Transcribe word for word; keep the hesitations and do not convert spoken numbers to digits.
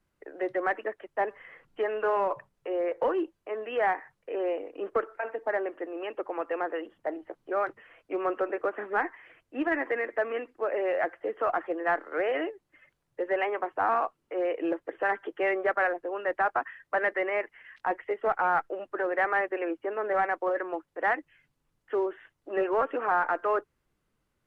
de temáticas que están siendo eh, hoy en día eh, importantes para el emprendimiento, como temas de digitalización y un montón de cosas más, y van a tener también eh, acceso a generar redes. Desde el año pasado, eh, las personas que queden ya para la segunda etapa van a tener acceso a un programa de televisión donde van a poder mostrar sus negocios a, a todo